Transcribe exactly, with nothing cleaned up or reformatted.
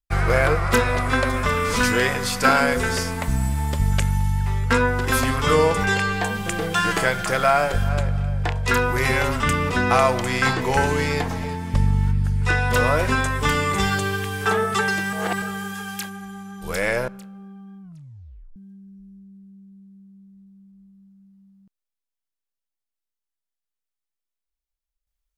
Well, strange times. If you know, you can tell I. Where are we going? Boy? Where?